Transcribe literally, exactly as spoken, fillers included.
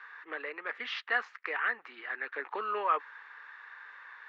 ما لان ما فيش تاسك عندي، انا كان كله